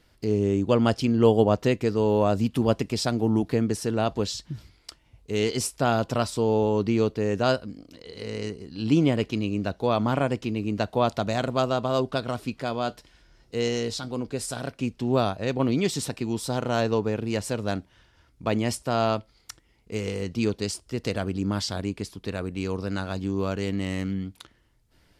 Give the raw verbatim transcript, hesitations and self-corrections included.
e, igual matxinlogo batek edo aditu batek esango luken bezala, pues, e, ez da trazo diote, da e, linearekin egindakoa, amarrarekin egindakoa, eta behar bada badauka grafika bat, e, esango nuke zarkitua, eh? Bueno, inoiz ezakigu zarra edo berria zer dan, baina ez da e, diote ez dut erabili masarik, ez dut erabili ordenagailuaren em,